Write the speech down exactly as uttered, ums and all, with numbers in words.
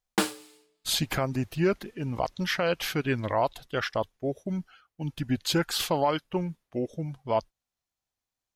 Sie kandidiert in Wattenscheid für den Rat der Stadt Bochum und die Bezirksverwaltung Bochum-Watten.